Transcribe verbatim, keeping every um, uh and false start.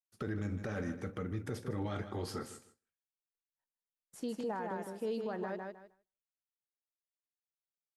experimentar y te permites probar cosas. Sí, claro, es que igual a